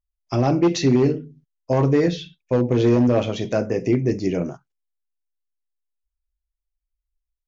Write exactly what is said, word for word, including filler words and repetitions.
En l'àmbit civil, Ordes fou president de la Societat de Tir de Girona.